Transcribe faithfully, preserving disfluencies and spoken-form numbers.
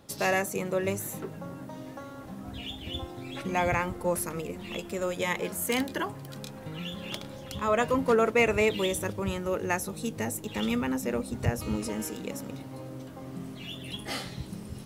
estar haciéndoles la gran cosa. Miren, ahí quedó ya el centro. Ahora con color verde voy a estar poniendo las hojitas y también van a ser hojitas muy sencillas, miren.